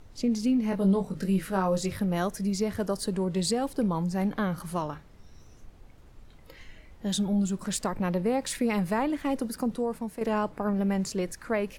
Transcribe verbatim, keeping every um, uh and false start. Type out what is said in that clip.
Sindsdien hebben nog drie vrouwen zich gemeld die zeggen dat ze door dezelfde man zijn aangevallen. Er is een onderzoek gestart naar de werksfeer en veiligheid op het kantoor van federaal parlementslid Craig